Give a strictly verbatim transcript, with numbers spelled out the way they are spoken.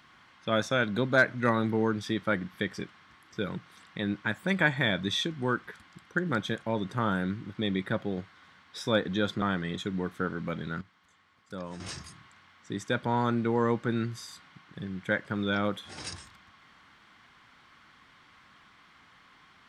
So I decided to go back to the drawing board and see if I could fix it. So, and I think I have. This should work pretty much all the time, with maybe a couple slight adjustments. I mean, it should work for everybody now. So, so you step on, door opens, and the track comes out.